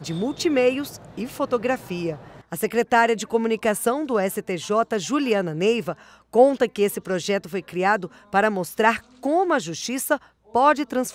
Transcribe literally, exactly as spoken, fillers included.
de multimeios e fotografia. A secretária de comunicação do S T J, Juliana Neiva, conta que esse projeto foi criado para mostrar como a justiça pode transformar